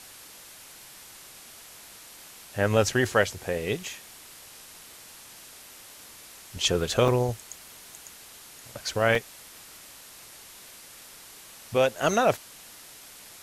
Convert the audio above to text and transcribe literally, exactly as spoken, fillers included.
And let's refresh the page and show the total. Looks right. But I'm not a